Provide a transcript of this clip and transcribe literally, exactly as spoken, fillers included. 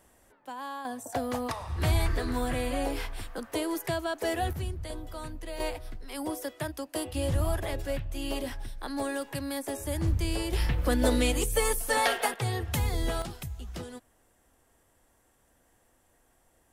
Paso, me enamoré, no te buscaba pero al fin te encontré. Me gusta tanto que quiero repetir, amo lo que me hace sentir. Cuando me dices suéltate el pelo y con un...